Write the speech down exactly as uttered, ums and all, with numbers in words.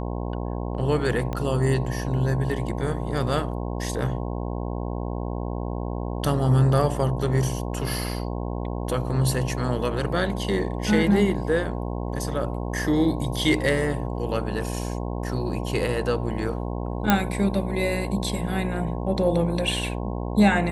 olabilir. Ek klavye düşünülebilir gibi ya da işte tamamen daha farklı bir tuş takımı seçme olabilir. Belki şey Hı hı. değil de mesela Q iki E olabilir. Q iki E W. Ha, Q W iki aynen o da olabilir. Yani